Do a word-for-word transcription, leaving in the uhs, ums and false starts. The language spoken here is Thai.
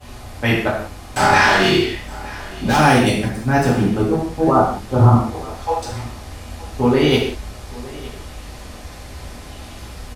ไปแบบได้เนี่ยน่าจะมีเลยเพราะว่าจะทำเข้าใจตัวเลข